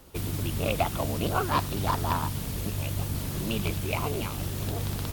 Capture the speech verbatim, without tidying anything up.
primera comunión hacía la miles de años.